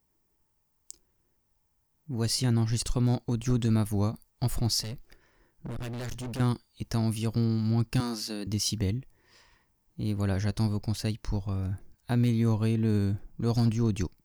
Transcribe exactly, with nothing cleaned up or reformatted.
Voici un enregistrement audio de ma voix en français. Le réglage du gain est à environ moins quinze décibels. Et voilà, j'attends vos conseils pour euh, améliorer le, le rendu audio.